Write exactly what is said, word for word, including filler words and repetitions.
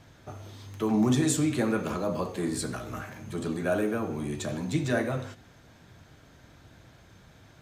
तो मुझे सुई के अंदर धागा बहुत तेजी से डालना है, जो जल्दी डालेगा वो ये चैलेंज जीत जाएगा।